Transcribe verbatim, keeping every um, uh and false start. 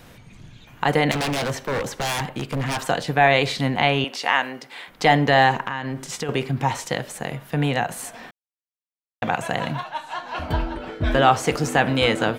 I don't know many other sports where you can have such a variation in age and gender and still be competitive. So for me, that's about sailing. The last six or seven years I've